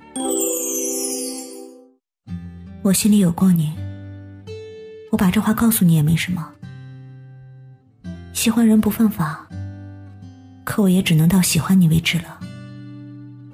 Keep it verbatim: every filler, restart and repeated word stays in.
我心里有过你，我把这话告诉你也没什么。喜欢人不犯法，可我也只能到喜欢你为止了。